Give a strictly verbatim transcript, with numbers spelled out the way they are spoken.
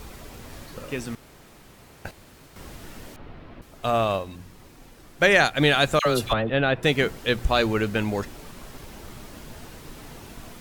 So. Gives him. Um, but yeah, I mean, I thought it was fine, and I think it, it probably would have been more